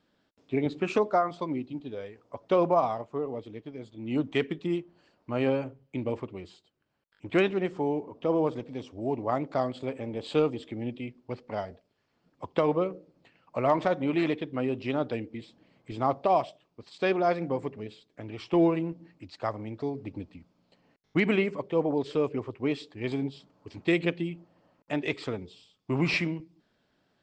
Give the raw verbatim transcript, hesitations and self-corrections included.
During a special council meeting today, October Harford was elected as the new deputy mayor in Beaufort West. In twenty twenty-four, October was elected as Ward one councillor and has served his community with pride. October, alongside newly elected Mayor Gina Duimpies, is now tasked with stabilizing Beaufort West and restoring its governmental dignity. We believe October will serve Beaufort West residents with integrity and excellence. We wish him